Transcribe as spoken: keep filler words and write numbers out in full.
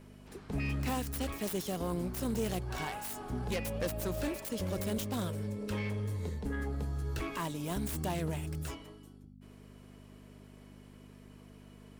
Kfz-Versicherung zum Direktpreis. Jetzt bis zu fünfzig Prozent sparen. Allianz Direct.